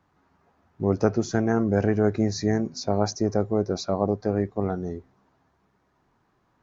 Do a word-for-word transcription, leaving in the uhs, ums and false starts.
Bueltatu zenean berriro ekin zien sagastietako eta sagardotegiko lanei.